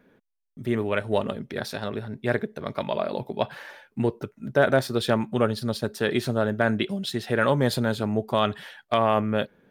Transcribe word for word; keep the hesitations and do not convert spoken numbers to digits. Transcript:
viime vuoden huonoimpia. Sehän oli ihan järkyttävän kamala elokuva. Mutta t- tässä tosiaan unohdin sanoa, että se Islantilainen bändi on siis heidän omien sanansa mukaan um,